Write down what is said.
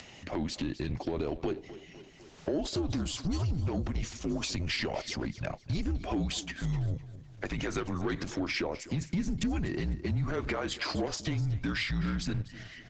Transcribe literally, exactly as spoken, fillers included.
post it in Claudel, but also there's really nobody forcing shots right now. Even Post, who I think has every right to force shots, isn't doing it, and, and you have guys trusting their shooters, and